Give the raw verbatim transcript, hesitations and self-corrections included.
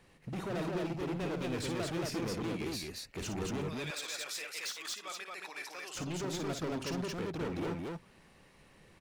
Dijo la Liga Interina de Venezuela, Delcy Rodríguez, que su gobierno debe asociarse exclusivamente con Estados Unidos en la producción de petróleo